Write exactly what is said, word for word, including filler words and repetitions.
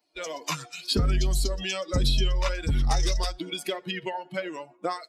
Shawty gon' sell me out like she a waiter. I got my dudes, got people on payroll. Not